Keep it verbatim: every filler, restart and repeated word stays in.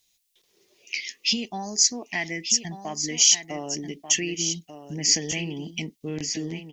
He also edits and publishes a literary miscellany in Urdu